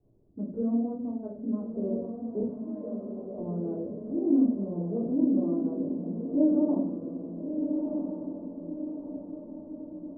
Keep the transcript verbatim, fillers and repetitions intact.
プロモーションが決まってお給料ももっと上がる。ボーナスもどんどん上がる。でも